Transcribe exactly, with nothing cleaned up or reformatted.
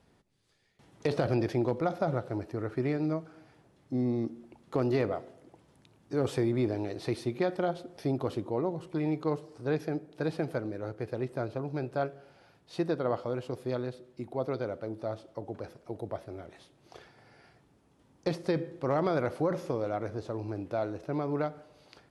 Estas veinticinco plazas a las que me estoy refiriendo mmm, conlleva, o se dividen en seis psiquiatras, cinco psicólogos clínicos, tres, tres enfermeros especialistas en salud mental, siete trabajadores sociales y cuatro terapeutas ocupacionales. Este programa de refuerzo de la red de salud mental de Extremadura